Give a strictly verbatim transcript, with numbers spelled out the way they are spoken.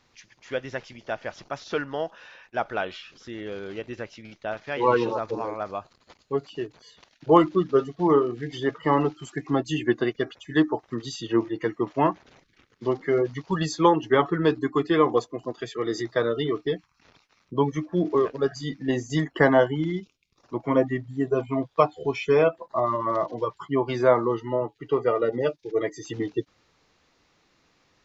tu, tu as des activités à faire. C'est pas seulement la plage. C'est, il euh, y a des activités à faire, il y a ouais, des choses à voir là-bas. Ok. Bon, écoute, bah du coup, euh, vu que j'ai pris en note tout ce que tu m'as dit, je vais te récapituler pour que tu me dises si j'ai oublié quelques points. Donc, euh, du coup, l'Islande, je vais un peu le mettre de côté. Là, on va se concentrer sur les îles Canaries, ok? Donc, du coup, euh, on a dit les îles Canaries. Donc, on a des billets d'avion pas trop chers. Un, on va prioriser un logement plutôt vers la mer pour une accessibilité